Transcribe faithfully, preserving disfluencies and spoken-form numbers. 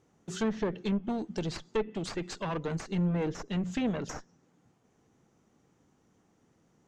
differentiate into the respective sex organs in males and females.